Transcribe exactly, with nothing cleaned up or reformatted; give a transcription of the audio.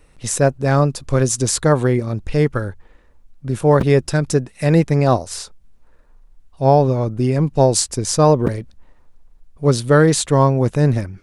He sat down to put his discovery on paper before he attempted anything else, although the impulse to celebrate was very strong within him.